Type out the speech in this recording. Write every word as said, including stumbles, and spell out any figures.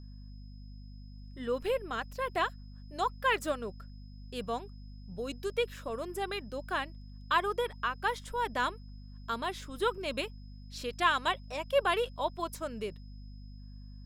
লোভের মাত্রাটা ন্যক্কারজনক এবং বৈদ্যুতিক সরঞ্জামের দোকান আর ওদের আকাশছোঁয়া দাম আমার সুযোগ নেবে সেটা আমার একেবারেই অপছন্দের।